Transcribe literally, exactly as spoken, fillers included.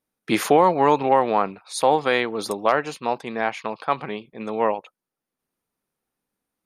Before World War One, Solvay was the largest multinational company in the world.